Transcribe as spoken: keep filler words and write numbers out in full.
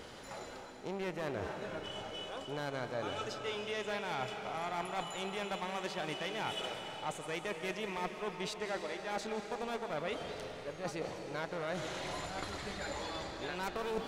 India যায় না, না না যায় না, বাংলাদেশে ইন্ডিয়া যায় না, আর আমরা ইন্ডিয়ানটা বাংলাদেশে আনি, তাই না? আচ্ছা আচ্ছা, এইটা কেজি মাত্র বিশ টাকা করে। এটা আসলে উৎপাদন হয় কোথায় ভাই? নাটোর হয়, নাটোরে